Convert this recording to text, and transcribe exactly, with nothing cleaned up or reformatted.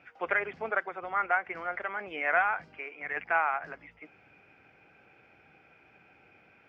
Potrei rispondere a questa domanda anche in un'altra maniera, che in realtà la distinzione